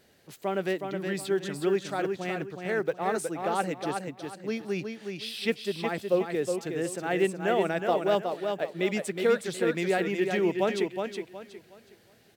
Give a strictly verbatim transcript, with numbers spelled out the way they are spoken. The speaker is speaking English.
in front of it, front and do of research, and really try to plan and prepare. But honestly, God had just had completely shifted my focus to this, and I didn't know. And I thought, well, maybe it's a character study. Maybe I need to do a bunch of.